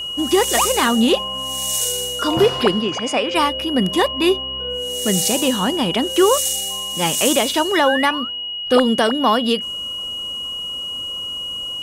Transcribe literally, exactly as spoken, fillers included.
Chết là thế nào nhỉ? Không biết chuyện gì sẽ xảy ra khi mình chết đi. Mình sẽ đi hỏi ngài Rắn Chúa. Ngài ấy đã sống lâu năm, tường tận mọi việc.